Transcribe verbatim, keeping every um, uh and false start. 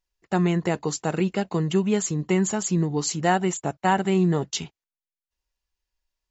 a Costa Rica con lluvias intensas y nubosidad esta tarde y noche.